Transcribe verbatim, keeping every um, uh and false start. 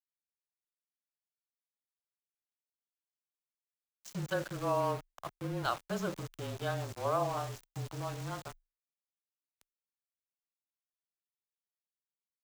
진짜 그거 본인 앞에서 그렇게 얘기하면 뭐라고 하는지 궁금하긴 하다.